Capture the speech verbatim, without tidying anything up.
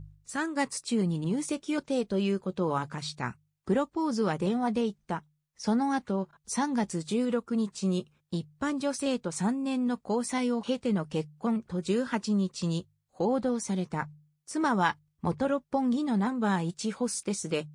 さんがつ中に入籍予定ということを明かした。プロポーズは電話で言った。その後、さんがつじゅうろくにちに一般女性とさんねんの交際を経ての結婚とじゅうはちにちに報道された。妻は元六本木のナンバーいちホステスで